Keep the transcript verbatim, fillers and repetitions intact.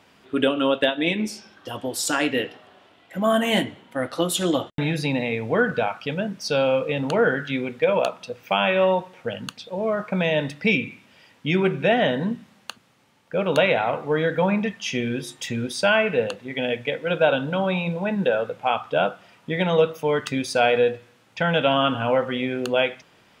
Who don't know what that means? Double-sided. Come on in for a closer look. I'm using a Word document, so in Word you would go up to File, Print, or Command P. You would then go to Layout, where you're going to choose two-sided. You're going to get rid of that annoying window that popped up. You're going to look for two-sided, turn it on however you like.